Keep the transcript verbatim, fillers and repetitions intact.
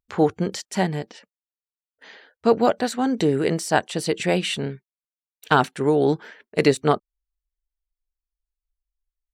Portent tenet. But what does one do in such a situation? After all, it is not